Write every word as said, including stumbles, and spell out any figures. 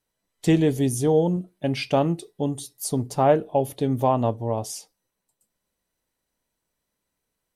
Television entstand und zum Teil auf dem Warner Bros.